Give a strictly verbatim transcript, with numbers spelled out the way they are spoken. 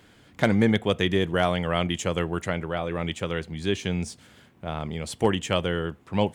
kind of mimic what they did, rallying around each other. We're trying to rally around each other as musicians, um, you know, support each other, promote